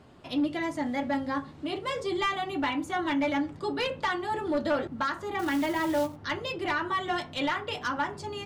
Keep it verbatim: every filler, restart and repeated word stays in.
ఎన్నికల సందర్భంగా నిర్మల్ జిల్లాలోని బైంసా మండలం కుబేట్ తన్నూరు ముదోల్ బాసర మండలాల్లో అన్ని గ్రామాల్లో ఎలాంటి అవాంఛనీయ